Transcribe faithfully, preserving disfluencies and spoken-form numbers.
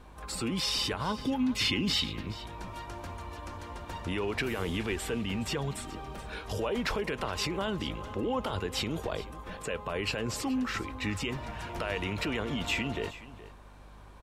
随霞光前行。有这样一位森林骄子，怀揣着大兴安岭博大的情怀，在白山松水之间，带领这样一群人